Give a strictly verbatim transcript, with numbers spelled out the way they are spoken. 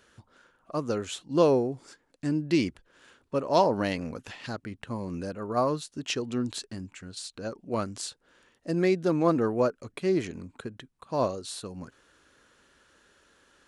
others low and deep, but all rang with a happy tone that aroused the children's interest at once and made them wonder what occasion could cause so much.